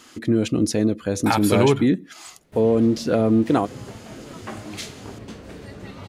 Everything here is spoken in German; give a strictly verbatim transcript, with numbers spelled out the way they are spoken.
Knirschen und Zähnepressen zum Absolut. Beispiel. Und ähm, genau.